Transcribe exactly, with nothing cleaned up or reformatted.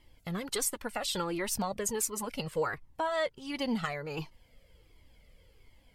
And I'm just the professional your small business was looking for. But you didn't hire me.